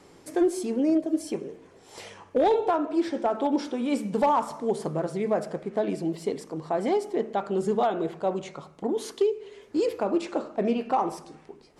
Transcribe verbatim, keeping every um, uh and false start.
Экстенсивный, интенсивный. Он там пишет о том, что есть два способа развивать капитализм в сельском хозяйстве, так называемый в кавычках прусский и в кавычках американский путь.